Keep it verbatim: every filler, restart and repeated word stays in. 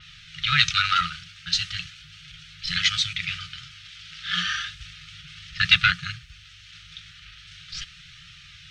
Tu vois les points noirs là, ben c'est elle. C'est la chanson que tu viens d'entendre. Ça t'épate, hein?